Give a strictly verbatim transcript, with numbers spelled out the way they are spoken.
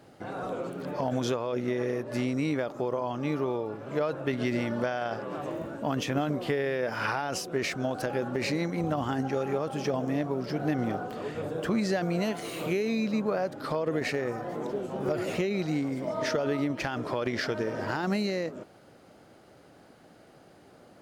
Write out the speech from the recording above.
آموزه‌های دینی و قرآنی رو یاد بگیریم و آنچنان که هست بهش معتقد بشیم، این ناهنجاری‌ها تو جامعه به وجود نمیاد. توی زمینه خیلی باید کار بشه و خیلی شاید بگیم کمکاری شده. همه